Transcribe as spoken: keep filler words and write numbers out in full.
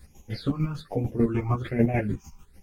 Personas con problemas renales.